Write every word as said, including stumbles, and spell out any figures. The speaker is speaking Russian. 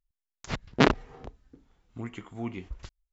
мультик вуди